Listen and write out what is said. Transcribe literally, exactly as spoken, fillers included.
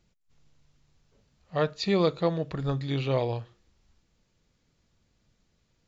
А тело кому принадлежало?